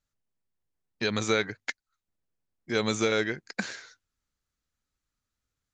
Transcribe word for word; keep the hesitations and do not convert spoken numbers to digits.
يا مزاجك. يا مزاجك.